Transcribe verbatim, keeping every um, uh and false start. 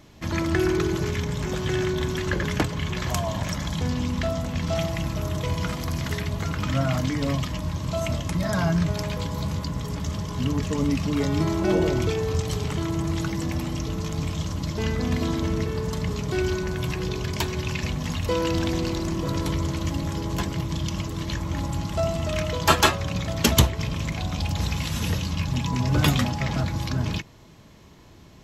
Grabe oh. Sarap yan. Luto ni Kuya Nico.